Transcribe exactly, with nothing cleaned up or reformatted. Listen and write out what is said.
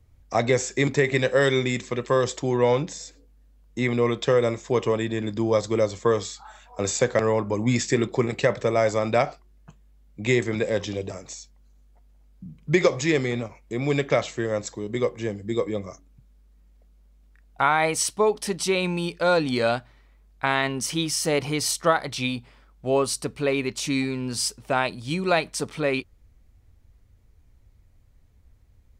I guess him taking the early lead for the first two rounds, even though the third and fourth round he didn't do as good as the first and the second round, but we still couldn't capitalize on that. Gave him the edge in the dance. Big up Jamie, you know. Him win the clash fair and square. Big up Jamie. Big up Young Heart. I spoke to Jamie earlier and he said his strategy was to play the tunes that you like to play.